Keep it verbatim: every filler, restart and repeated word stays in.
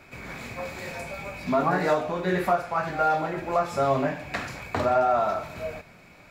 Esse material todo ele faz parte da manipulação, né? Pra